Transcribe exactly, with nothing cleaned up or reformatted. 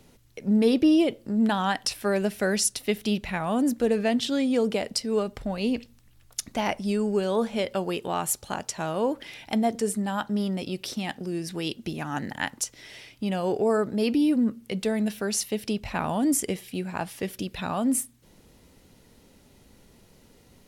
maybe not for the first fifty pounds, but eventually you'll get to a point that you will hit a weight loss plateau. And that does not mean that you can't lose weight beyond that, you know, or maybe you, during the first fifty pounds, if you have fifty pounds,